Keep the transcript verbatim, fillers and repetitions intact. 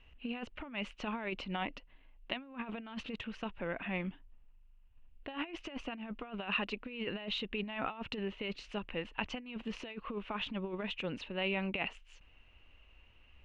He has promised to hurry tonight. Then we will have a nice little supper at home." The hostess and her brother had agreed that there should be no after-the-theatre suppers at any of the so-called fashionable restaurants for their young guests.